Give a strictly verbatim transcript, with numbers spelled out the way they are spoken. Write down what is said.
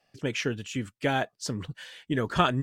make sure that you've got some, you know, continuity